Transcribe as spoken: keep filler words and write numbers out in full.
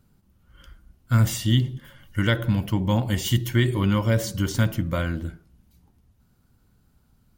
Ainsi, le lac Montauban est situé au nord-est de Saint-Ubalde.